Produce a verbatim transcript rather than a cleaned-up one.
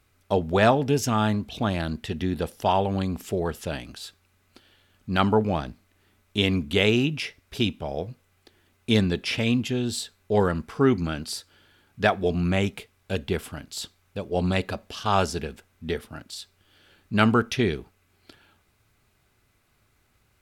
a well-designed plan to do the following four things. Number one, engage people in the changes or improvements that will make a difference, that will make a positive difference. Number two,